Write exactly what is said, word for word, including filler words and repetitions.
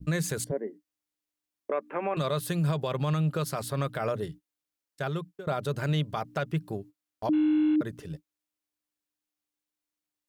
ଶେଷରେ ପ୍ରଥମ ନରସିଂହ ବର୍ମନଙ୍କ ଶାସନ କାଳରେ ଚାଲୁକ୍ୟ ରାଜଧାନୀ ବାତାପିକୁ କରିଥିଲେ।